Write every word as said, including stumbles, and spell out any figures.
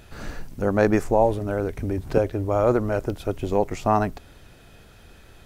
There may be flaws in there that can be detected by other methods such as ultrasonic.